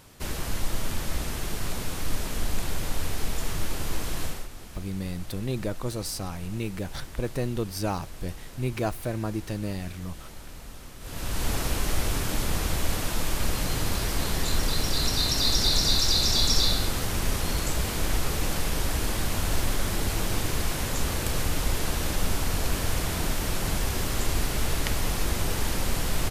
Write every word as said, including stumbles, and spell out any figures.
Pavimento. Nigga, cosa sai? Nigga, pretendo zappe. Nigga, afferma di tenerlo.